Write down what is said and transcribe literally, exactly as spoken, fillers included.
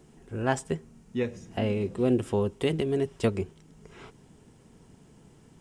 Last? Yes. I went for twenty minutes jogging.